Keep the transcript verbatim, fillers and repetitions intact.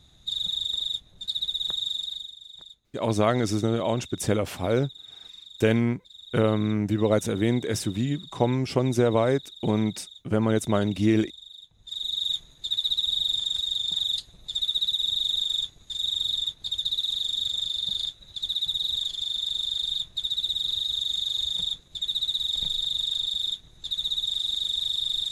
Auch sagen, es ist auch ein spezieller Fall, denn ähm, wie bereits erwähnt, S U V kommen schon sehr weit und wenn man jetzt mal ein G L E